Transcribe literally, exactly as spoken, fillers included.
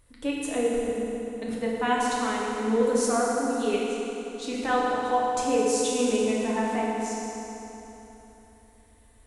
Gates opened, and for the first time in all the sorrowful years, she felt the hot tears streaming over her face.